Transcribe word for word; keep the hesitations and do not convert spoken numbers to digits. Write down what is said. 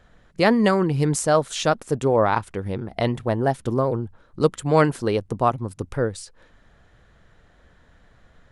The unknown himself shut the door after him, and, when left alone, looked mournfully at the bottom of the purse.